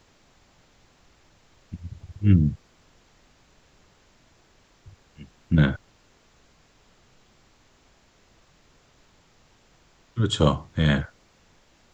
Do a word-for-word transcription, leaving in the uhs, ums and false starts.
음. 네. 그렇죠. 예.